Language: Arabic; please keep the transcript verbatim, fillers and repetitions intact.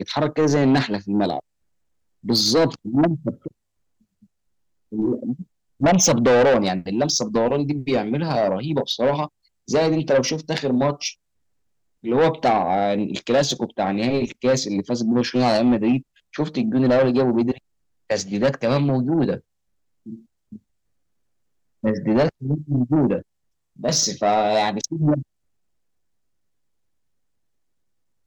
يتحرك كده زي النحله في الملعب. بالظبط. لمسه بدوران، يعني اللمسه بدوران دي بيعملها رهيبه بصراحه. زائد انت لو شفت اخر ماتش اللي هو بتاع الكلاسيكو بتاع نهائي الكاس اللي فاز بيه برشلونه على ريال مدريد، شفت الجون الاول اللي جابه بدري؟ تسديدات كمان موجوده، تسديدات كمان موجوده. بس فيعني